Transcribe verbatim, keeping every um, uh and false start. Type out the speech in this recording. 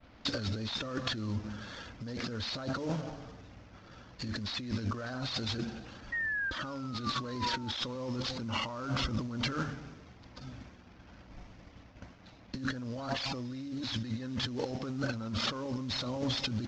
as they start to make their cycle. You can see the grass as it pounds its way through soil that's been hard for the winter. You can watch the leaves begin to open and unfurl themselves to